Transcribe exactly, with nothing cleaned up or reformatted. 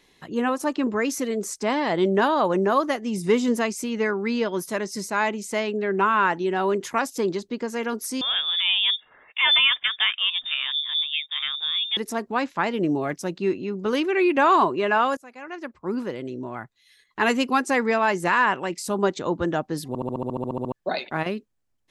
You know, it's like embrace it instead and know, and know that these visions I see, they're real instead of society saying they're not, you know, and trusting just because I don't see. It's like, why fight anymore? It's like, you, you believe it or you don't, you know, it's like, I don't have to prove it anymore. And I think once I realized that, like, so much opened up as well. Right. Right.